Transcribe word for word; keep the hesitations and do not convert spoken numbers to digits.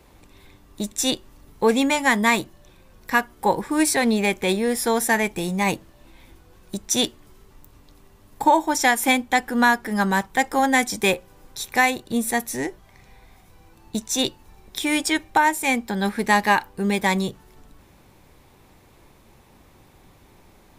いち、折り目がない、かっこ封書に入れて郵送されていない。いち、候補者選択マークが全く同じで機械印刷。いち、きゅうじゅっパーセント の札が梅田に。